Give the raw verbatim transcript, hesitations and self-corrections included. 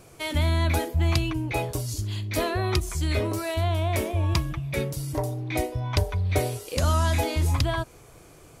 And everything else turns to gray. Yours is the